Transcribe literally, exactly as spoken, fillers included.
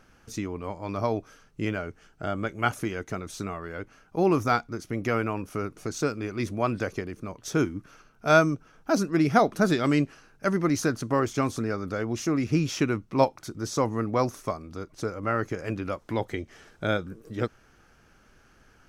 or not on the whole, you know, uh, McMafia kind of scenario, all of that that's been going on for, for certainly at least one decade, if not two, um, hasn't really helped, has it? I mean, everybody said to Boris Johnson the other day, well, surely he should have blocked the sovereign wealth fund that uh, America ended up blocking. Uh,